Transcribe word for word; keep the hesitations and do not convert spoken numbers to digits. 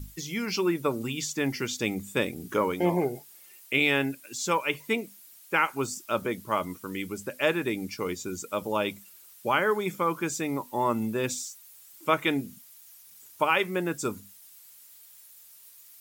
is usually the least interesting thing going mm-hmm. on. And so I think that was a big problem for me, was the editing choices of like, why are we focusing on this fucking five minutes of